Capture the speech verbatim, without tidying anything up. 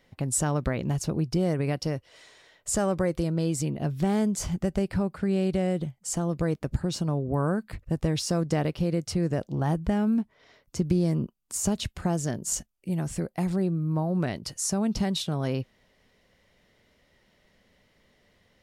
and celebrate. And that's what we did. We got to celebrate the amazing event that they co-created, celebrate the personal work that they're so dedicated to that led them to be in such presence, you know, through every moment, so intentionally.